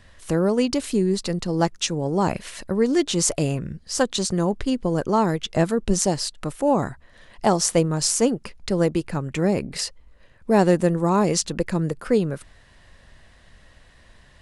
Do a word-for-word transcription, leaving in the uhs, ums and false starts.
thoroughly diffused intellectual life, a religious aim, such as no people at large ever possessed before, else they must sink till they become dregs, rather than rise to become the cream of